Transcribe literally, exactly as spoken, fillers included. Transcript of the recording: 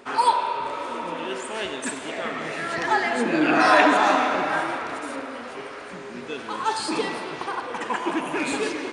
No jest fajnie, z tym butami. Ale...